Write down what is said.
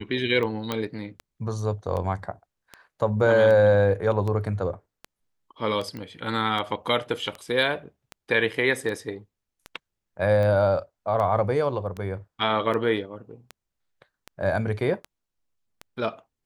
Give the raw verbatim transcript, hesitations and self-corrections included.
مفيش غيرهم هما الاتنين. بالظبط، اه معاك حق. طب تمام. آه، يلا دورك انت بقى. خلاص ماشي، انا فكرت في شخصية تاريخية سياسية. آه، عر- عربية ولا غربية؟ آه غربية غربية. آه، أمريكية؟ لا.